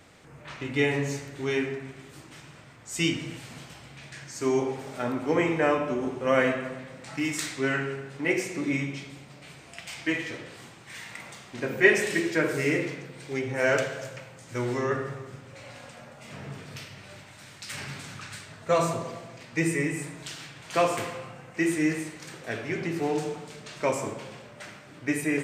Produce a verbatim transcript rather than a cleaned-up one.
begins with C. So I'm going now to write this word next to each picture. In the first picture here we have the word castle. This is castle. This is a beautiful castle. This is